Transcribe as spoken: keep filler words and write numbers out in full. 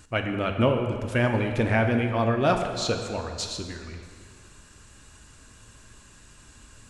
I do not know that the family can have any honor left, said Florence severely.